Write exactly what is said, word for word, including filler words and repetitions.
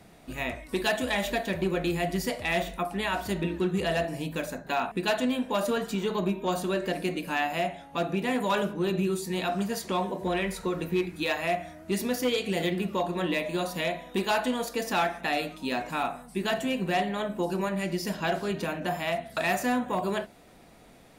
है। पिकाचू ऐश का चड्डी बड्डी है जिसे ऐश अपने आप से बिल्कुल भी अलग नहीं कर सकता। पिकाचू ने इम्पॉसिबल चीजों को भी पॉसिबल करके दिखाया है और बिना इवॉल्व हुए भी उसने अपने से स्ट्रॉन्ग ओपोनेंट्स को डिफीट किया है, जिसमें से एक लेजेंडरी पोकेमॉन लेटियोस है। पिकाचू ने उसके साथ टाई किया था। पिकाचू एक वेल नोन पोकेमॉन है जिसे हर कोई जानता है और ऐसा हम पोकेमॉन